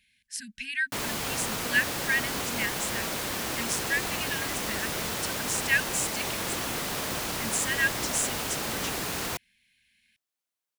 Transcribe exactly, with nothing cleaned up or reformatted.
So Peter put a piece of black thread in his knapsack, and strapping it on his back, took a stout stick in his hand, and set out to seek his fortune.